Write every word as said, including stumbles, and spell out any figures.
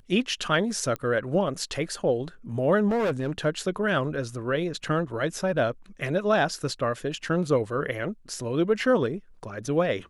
Each tiny sucker at once takes hold, more and more of them touch the ground as the ray is turned right side up, and at last the starfish turns over and, slowly but surely, glides away.